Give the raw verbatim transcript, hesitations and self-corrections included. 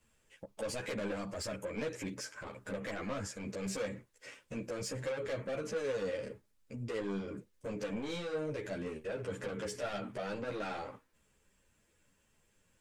cosa que no le va a pasar con Netflix, creo que jamás. Entonces, entonces creo que aparte de, del contenido de calidad, pues creo que está pagando la